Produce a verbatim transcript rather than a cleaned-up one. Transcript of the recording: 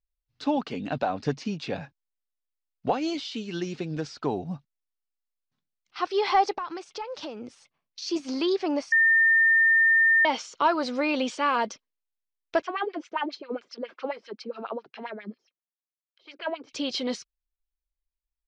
Talking about a teacher. Why is she leaving the school? Have you heard about Miss Jenkins? She's leaving the school. Yes, I was really sad. But I understand she wants to live closer to her other parents. She's going to teach in a school.